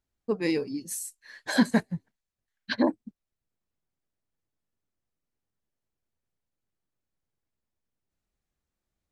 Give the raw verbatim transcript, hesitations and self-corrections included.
特别有意思。